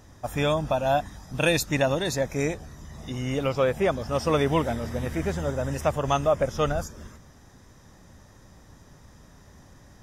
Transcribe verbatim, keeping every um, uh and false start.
Para respiradores, ya que, y os lo decíamos, no solo divulgan los beneficios, sino que también está formando a personas